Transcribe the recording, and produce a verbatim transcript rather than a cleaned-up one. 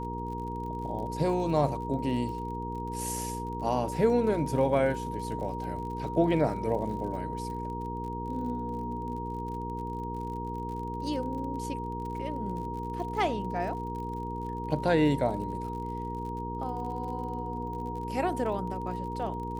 어, 새우나 닭고기. 아, 새우는 들어갈 수도 있을 것 같아요. 닭고기는 안 들어가는 걸로 알고 있습니다. 음... 이 음식은 팟타이인가요? 팟타이가 아닙니다. 어... 계란 들어간다고 하셨죠?